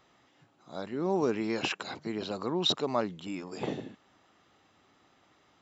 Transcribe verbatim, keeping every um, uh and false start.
орел и решка перезагрузка мальдивы